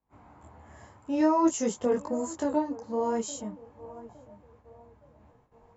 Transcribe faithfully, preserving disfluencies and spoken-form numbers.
я учусь только во втором классе